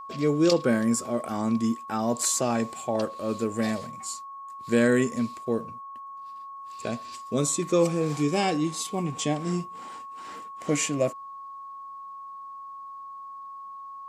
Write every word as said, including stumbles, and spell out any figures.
Your wheel bearings are on the outside part of the railings. Very important. Okay. Once you go ahead and do that, you just want to gently push your left